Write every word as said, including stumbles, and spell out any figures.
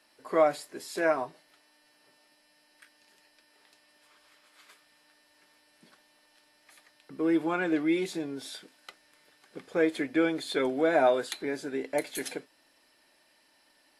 across the cell. I believe one of the reasons the plates are doing so well is because of the extra capacity